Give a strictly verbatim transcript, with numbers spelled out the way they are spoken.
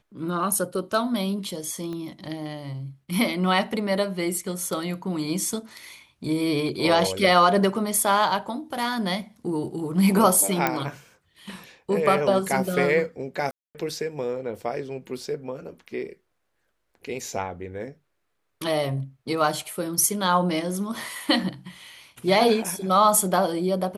Nossa, totalmente, assim, é, não é a primeira vez que eu sonho com isso, e eu acho que é Olha, hora de eu começar a comprar, né, o, o negocinho lá, comprar. o É, um papelzinho da... café, um café por semana, faz um por semana, porque quem sabe, né? É, eu acho que foi um sinal mesmo, e é isso, nossa, dá- ia dar